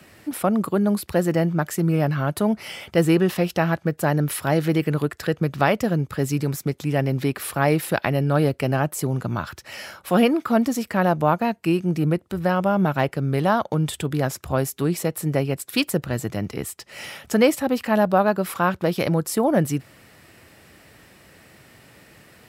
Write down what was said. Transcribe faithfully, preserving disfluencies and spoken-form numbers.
Von Gründungspräsident Maximilian Hartung. Der Säbelfechter hat mit seinem freiwilligen Rücktritt mit weiteren Präsidiumsmitgliedern den Weg frei für eine neue Generation gemacht. Vorhin konnte sich Carla Borger gegen die Mitbewerber Mareike Miller und Tobias Preuß durchsetzen, der jetzt Vizepräsident ist. Zunächst habe ich Carla Borger gefragt, welche Emotionen sie